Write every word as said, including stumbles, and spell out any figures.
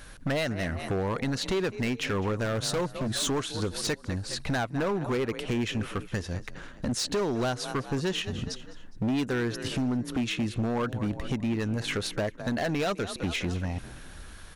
Man, therefore, in the state of nature where there are so few sources of sickness, can have no great occasion for physic, and still less for physicians. Neither is the human species more to be pitied in this respect than any other species of animal.